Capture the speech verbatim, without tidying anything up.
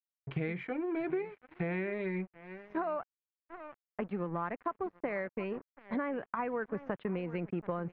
vacation, maybe? Hey. So, I do a lot of couples therapy, and I, I work with such amazing people, and